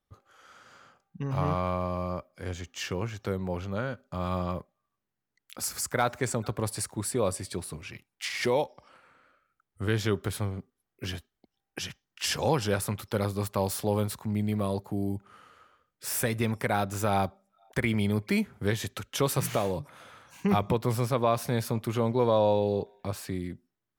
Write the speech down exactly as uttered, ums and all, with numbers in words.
Mm-hmm. A ja, že čo, že to je možné? A v skrátke som to proste skúsil a zistil som, že čo? Vieš, že úplne som, že, že čo? Že ja som tu teraz dostal slovenskú minimálku sedemkrát za tri minúty? Vieš, že to čo sa stalo? A potom som sa vlastne, som tu žongloval asi